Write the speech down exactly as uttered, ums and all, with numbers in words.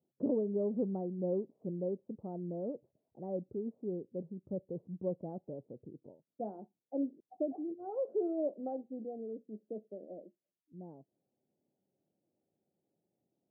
going over my notes and notes upon notes, and I appreciate that he put this book out there for people. Yeah. And so do you know who Mark Z. Danielewski's sister is? No.